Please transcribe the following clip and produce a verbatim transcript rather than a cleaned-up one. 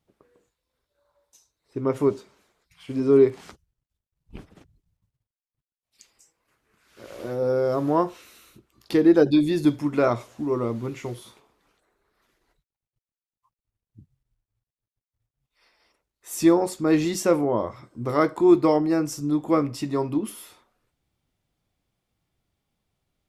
C'est ma faute. Je suis désolé. Euh, à moi. Quelle est la devise de Poudlard? Ouh là là, bonne chance. Science, magie, savoir. Draco dormiens nuquam tiliandus.